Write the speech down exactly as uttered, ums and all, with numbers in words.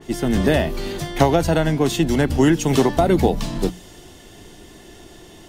있었는데 벼가 자라는 것이 눈에 보일 정도로 빠르고